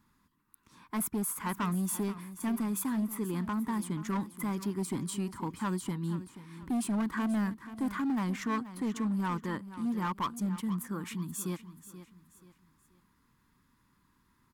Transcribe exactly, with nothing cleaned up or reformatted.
S B S 采访了一些将在下一次联邦大选中在这个选区投票的选民，并询问他们对他们来说最重要的医疗保健政策是哪些。